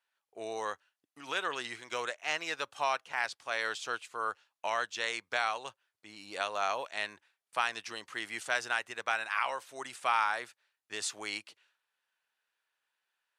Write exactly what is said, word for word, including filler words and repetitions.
or literally you can go to any of the podcast players, search for R J Bell, B E L L, and find the Dream Preview. Fez and I did about an hour forty-five this week.